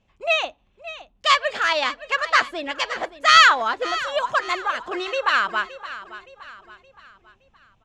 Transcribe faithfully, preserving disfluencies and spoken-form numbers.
นี่นี่แกเป็นใครอ่ะแกมาตัดสินนะแกเป็นพระเจ้าเหรอถึงมาชี้ว่าคนนั้นบาปคนนี้ไม่บาปอ่ะ